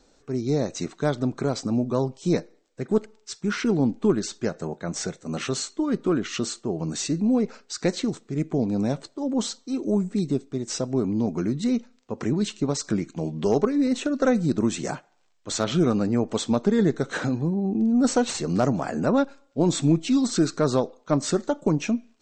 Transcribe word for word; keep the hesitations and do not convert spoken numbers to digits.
Приятий в каждом красном уголке. Так вот, спешил он то ли с пятого концерта на шестой, то ли с шестого на седьмой, вскочил в переполненный автобус и, увидев перед собой много людей, по привычке воскликнул: «Добрый вечер, дорогие друзья!» Пассажиры на него посмотрели, как ну, на совсем нормального. Он смутился и сказал: «Концерт окончен».